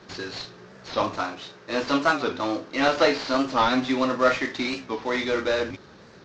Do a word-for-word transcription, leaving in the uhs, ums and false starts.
Sometimes. And sometimes I don't. You know, it's like sometimes you want to brush your teeth before you go to bed.